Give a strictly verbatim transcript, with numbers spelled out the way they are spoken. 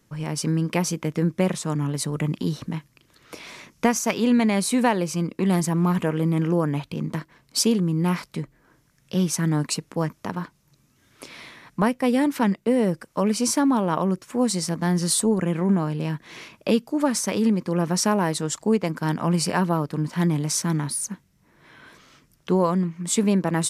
pohjaisimmin käsitetyn persoonallisuuden ihme. Tässä ilmenee syvällisin yleensä mahdollinen luonnehdinta, silmin nähty, ei sanoiksi puettava. Vaikka Jan van Eyck olisi samalla ollut vuosisatansa suuri runoilija, ei kuvassa ilmituleva salaisuus kuitenkaan olisi avautunut hänelle sanassa. Tuo on syvimpänä